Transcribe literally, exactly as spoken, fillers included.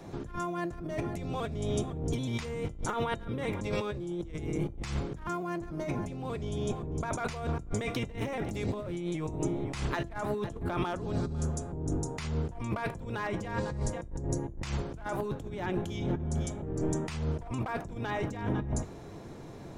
I wanna make the money, yeah. I wanna make the money, yeah. I wanna make the money. Baba God, make it help the boy, yo. I travel to Cameroon, come back to Niger, travel to Yankee, come back to Niger.